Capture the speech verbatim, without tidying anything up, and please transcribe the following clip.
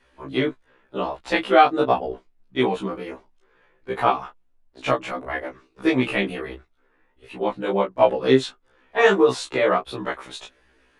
on you, and I'll take you out in the bubble, the automobile, the car, the chug-chug wagon, the thing we came here in, if you want to know what bubble is, and we'll scare up some breakfast.